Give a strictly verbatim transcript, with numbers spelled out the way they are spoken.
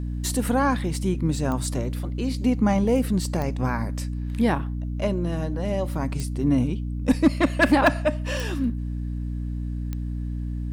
Dus de vraag is die ik mezelf stel, van is dit mijn levenstijd waard? Ja. En uh, heel vaak is het nee. Ja.